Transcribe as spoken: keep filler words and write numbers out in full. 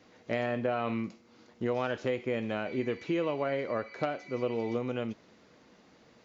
And um, you'll want to take and uh, either peel away or cut the little aluminum